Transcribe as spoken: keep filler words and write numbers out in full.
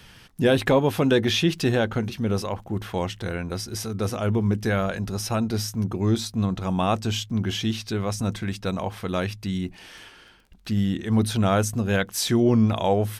Ja, ich glaube, von der Geschichte her könnte ich mir das auch gut vorstellen. Das ist das Album mit der interessantesten, größten und dramatischsten Geschichte, was natürlich dann auch vielleicht die, die emotionalsten Reaktionen auf